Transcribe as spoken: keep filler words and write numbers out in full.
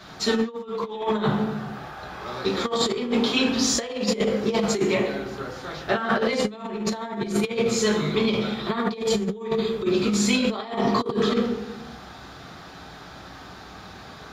to another corner. He crosses it in, the keeper saves it yet again. And at this moment in time, it's the eighty-seventh minute, and I'm getting worried, but you can see that I haven't cut the clip.